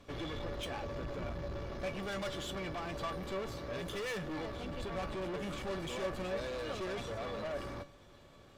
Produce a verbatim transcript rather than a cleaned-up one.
Give him a quick chat, but uh, thank you very much for swinging by and talking to us. Thank you. We'll sit back to you. Looking forward to the show tonight. Cheers. All right.